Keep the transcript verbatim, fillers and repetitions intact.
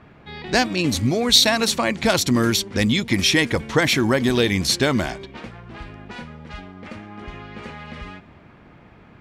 That means more satisfied customers than you can shake a pressure-regulating stem at.